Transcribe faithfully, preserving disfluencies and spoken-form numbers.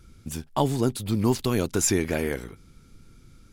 ao volante do novo Toyota C H R.